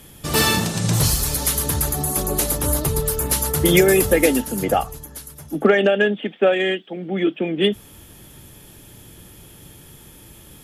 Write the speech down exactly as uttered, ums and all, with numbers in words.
비오에이 세계 뉴스입니다. 우크라이나는 십사 일 동부 요충지